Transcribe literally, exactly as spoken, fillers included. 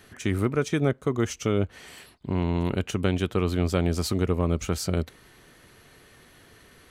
Czyli wybrać jednak kogoś, czy, czy będzie to rozwiązanie zasugerowane przez